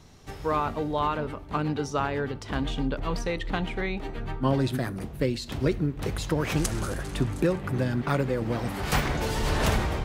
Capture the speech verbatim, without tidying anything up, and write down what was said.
brought a lot of undesired attention to Osage country. Molly's family faced blatant extortion and murder to bilk them out of their wealth.